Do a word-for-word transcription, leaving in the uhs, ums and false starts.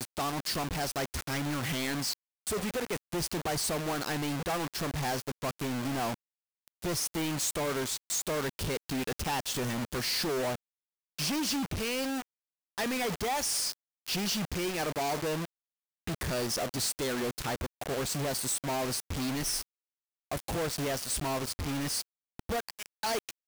Donald Trump has, like, tinier hands. So if you're gonna get fisted by someone, I mean, Donald Trump has the fucking, you know, fisting starters, starter kit, dude, attached to him, for sure. Xi Jinping, I mean, I guess Xi Jinping out of all of them, because of the stereotype, of course, he has the smallest penis. Of course he has the smallest penis. But, like,